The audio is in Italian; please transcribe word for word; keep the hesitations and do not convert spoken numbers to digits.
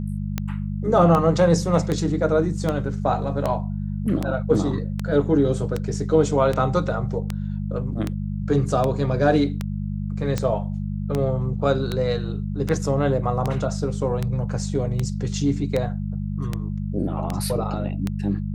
No, no, non c'è nessuna specifica tradizione per farla, però No, era così, no. ero curioso perché siccome ci vuole tanto tempo, ehm, Mm. pensavo che magari, che ne so, um, quelle- le persone le, ma la mangiassero solo in occasioni specifiche, mm, No, particolari. assolutamente.